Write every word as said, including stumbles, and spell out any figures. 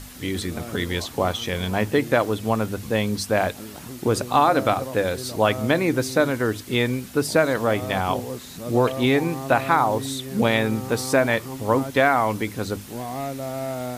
using the previous question. And I think that was one of the things that was odd about this. Like, many of the senators in the Senate right now were in the House when the Senate broke down because of